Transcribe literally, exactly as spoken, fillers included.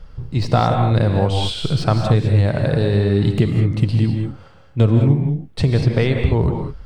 i starten af vores samtale her, øh, igennem dit liv. Når du nu tænker tilbage på